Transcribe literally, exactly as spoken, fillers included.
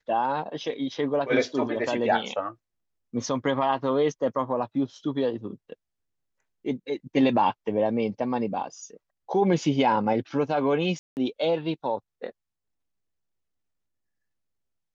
Sc- scelgo la Quelle più stupida tra le piacciono? Mie. Mi sono preparato questa, è proprio la più stupida di tutte. E, e te le batte veramente a mani basse. Come si chiama il protagonista di Harry Potter?